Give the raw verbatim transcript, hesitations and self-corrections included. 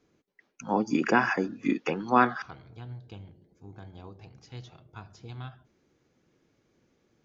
我依家喺愉景灣蘅欣徑，附近有停車場泊車嗎